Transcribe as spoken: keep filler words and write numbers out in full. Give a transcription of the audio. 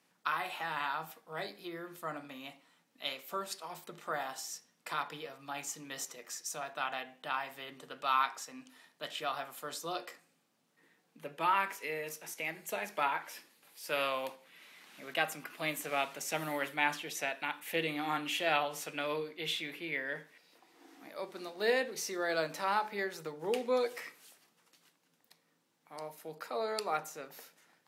I have right here in front of me a first off the press copy of Mice and Mystics, so I thought I'd dive into the box and let y'all have a first look. The box is a standard size box, so we got some complaints about the Summoner Wars Master Set not fitting on shelves, so no issue here. We open the lid, we see right on top, here's the rule book. All full color, lots of